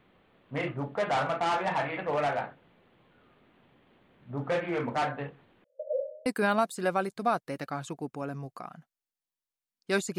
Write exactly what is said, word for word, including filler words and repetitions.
මේ දුක්ඛ ධර්මතාවය හරියට තෝරා ගන්න. දුක්ඛ kivi මොකද්ද? Nykyään lapsille valittu vaatteitakaan sukupuolen mukaan. Joissakin